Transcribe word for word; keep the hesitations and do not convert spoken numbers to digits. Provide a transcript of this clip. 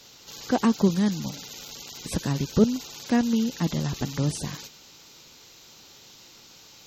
keagungan-Mu, sekalipun kami adalah pendosa.